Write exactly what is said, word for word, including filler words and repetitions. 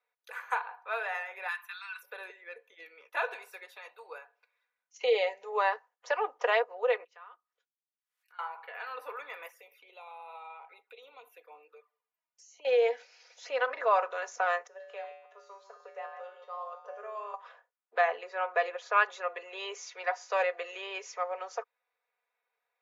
Ah, va bene, grazie, allora spero di divertirmi. Tra l'altro ho visto che ce n'è due. Sì, due. Se non tre pure, mi sa. Ah, ok, non lo so, lui mi ha messo in fila il primo e il secondo. Sì, sì, non mi ricordo onestamente perché ho passato un sacco di tempo l'ultima volta, però belli, sono belli, i personaggi sono bellissimi, la storia è bellissima, con un sacco